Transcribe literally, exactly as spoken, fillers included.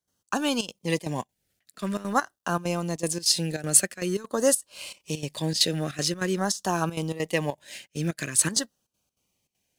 雨に濡れても。こんばんは。雨女ジャズシンガーの酒井陽子です、えー。今週も始まりました。雨に濡れても。今からさんじゅっ